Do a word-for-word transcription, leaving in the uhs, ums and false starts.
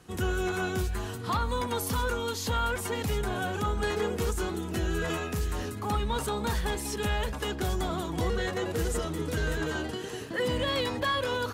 Halımı sarılışar seviner, o benim kızımdı. Koymaz ona həsrətdə qalam, o benim kızımdı. Ürəyimdə rıx